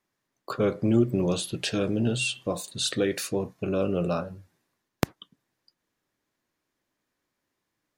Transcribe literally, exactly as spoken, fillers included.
Kirk Newton was the terminus of the Slateford-Balerno line.